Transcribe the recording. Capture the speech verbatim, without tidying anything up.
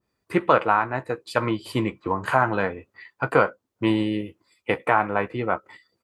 ที่เปิดร้านนะจะจะมีคลินิกอยู่ข้างๆเลยถ้าเกิดมีเหตุการณ์อะไรที่แบบ